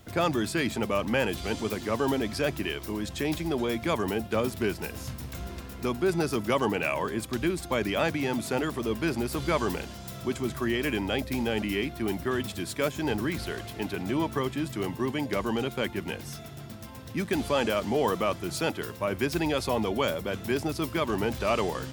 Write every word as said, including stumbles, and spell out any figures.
A conversation about management with a government executive who is changing the way government does business. The Business of Government Hour is produced by the I B M Center for the Business of Government, which was created in nineteen ninety-eight to encourage discussion and research into new approaches to improving government effectiveness. You can find out more about the center by visiting us on the web at business of government dot org.